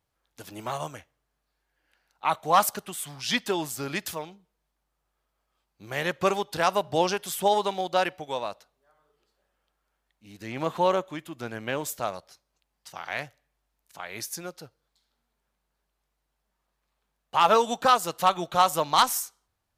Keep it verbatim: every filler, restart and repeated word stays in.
Да внимаваме. Ако аз като служител залитвам, мене първо трябва Божието Слово да ме удари по главата. И да има хора, които да не ме оставят. Това е. Това е истината. Павел го каза, това го казвам аз,